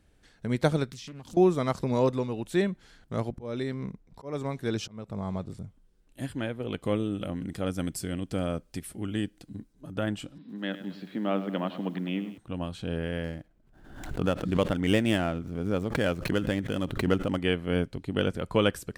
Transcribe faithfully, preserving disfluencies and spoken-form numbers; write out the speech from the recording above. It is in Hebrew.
ומתחת ל-תשעים אחוז אנחנו מאוד לא מרוצים, ואנחנו פועלים כל הזמן כדי לשמר את המעמד הזה. איך מעבר לכל, נקרא לזה, מצוינות התפעולית, עדיין מוסיפים על זה גם משהו מגניב, כלומר ש... אתה יודע, דיברת על מילניאל וזה, אז אוקיי, אז הוא קיבל את האינטרנט, הוא קיבל את המגבת, הוא קיבל את הכל